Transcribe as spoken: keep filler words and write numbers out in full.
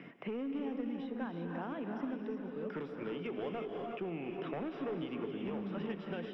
대응해야 되는 이슈가 아닌가 이런 생각도 해보고요. 그렇습니다. 이게 워낙 좀 당황스러운 일이거든요. 사실 지난